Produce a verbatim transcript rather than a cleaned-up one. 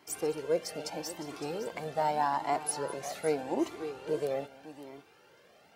thirty weeks we test them again, and they are absolutely thrilled with their